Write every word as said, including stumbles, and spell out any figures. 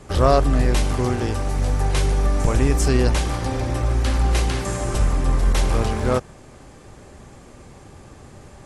Пожарные были, полиция,